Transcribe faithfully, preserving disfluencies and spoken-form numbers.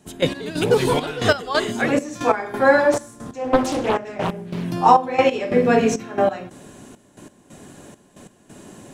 This is for our first dinner together, and already everybody's kind of like